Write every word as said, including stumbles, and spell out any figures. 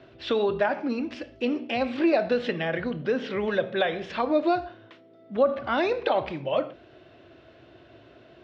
So that means in every other scenario, this rule applies. However, what I am talking about,